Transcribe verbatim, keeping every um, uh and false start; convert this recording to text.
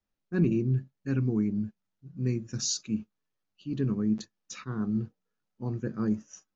Hynny'n er mwyn neu ddysgu, hyd yn oed tan ond fe aeth.